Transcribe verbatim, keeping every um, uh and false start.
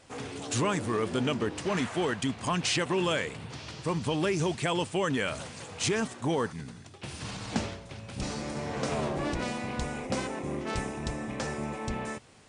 Driver of the number twenty-four DuPont Chevrolet, from Vallejo, California, Jeff Gordon.